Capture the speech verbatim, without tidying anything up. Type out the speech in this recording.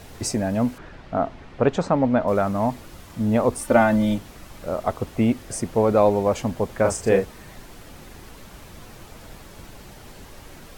si na ňom. Prečo samotné Oľano neodstráni, ako ty si povedal vo vašom podcaste,